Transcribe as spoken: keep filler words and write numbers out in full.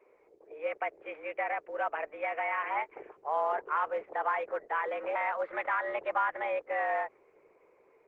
ये पच्चीस लीटर है, पूरा भर दिया गया है और अब इस दवाई को डालेंगे। उसमें डालने के बाद में एक